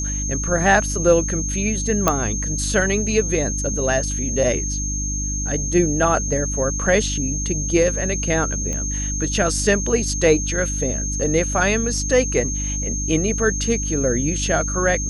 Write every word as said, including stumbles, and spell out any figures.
and perhaps a little confused in mind concerning the events of the last few days. I do not therefore press you to give an account of them, but shall simply state your offense, and if I am mistaken in any particular, you shall correct me.